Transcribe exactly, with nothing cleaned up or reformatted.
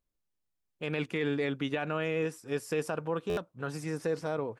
en el que el, el villano es, es César Borgia. No sé si es César o,